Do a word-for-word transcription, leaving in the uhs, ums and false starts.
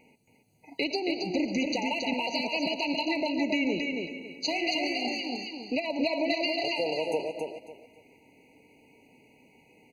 Itu berbicara di masa akan datang, tanya Bang Budi ini. Saya nggak nggak nggak boleh.